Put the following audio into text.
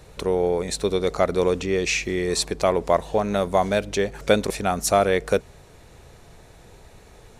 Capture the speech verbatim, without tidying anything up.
Pentru Institutul de Cardiologie și Spitalul Parhon va merge pentru finanțare către